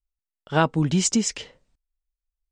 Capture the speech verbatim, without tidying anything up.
Rabulistisk.